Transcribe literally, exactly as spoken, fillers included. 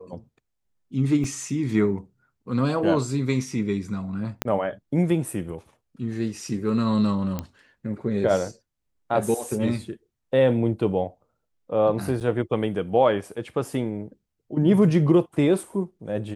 Não, Invencível. Não é é. Os Invencíveis, não, né? Não, é Invencível. Invencível, não, não, não. Não Cara, conheço. É bom também? assiste. É muito bom. Ah, não sei se Ah, você já viu também The Boys. É tipo assim, o nível de grotesco, né, de